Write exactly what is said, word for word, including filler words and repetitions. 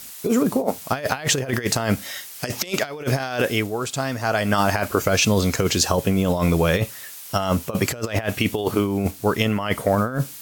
it was really cool. I, I actually had a great time. I think I would have had a worse time had I not had professionals and coaches helping me along the way. Um, but because I had people who were in my corner